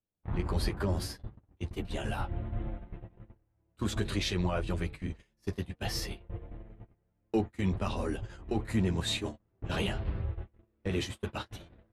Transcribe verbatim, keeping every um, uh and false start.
Les conséquences étaient bien là. Tout ce que Trish et moi avions vécu, c'était du passé. Aucune parole, aucune émotion, rien. Elle est juste partie,